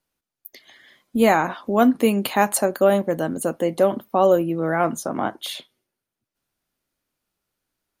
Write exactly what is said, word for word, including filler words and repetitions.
Yeah, one thing cats have going for them is that they don't follow you around so much.